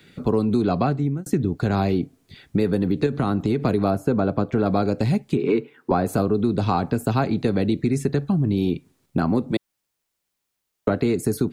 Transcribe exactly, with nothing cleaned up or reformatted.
පොරොන්දු ලබා දීම සිදු කරයි. මේ වන විට ප්‍රාන්තයේ පරිවාස බලපත්‍ර ලබාගත හැක්කේ වයස අවුරුදු දහඅට සහ ඊට වැඩි පිරිසට පමණි. නමුත් මේ රටේ සෙසු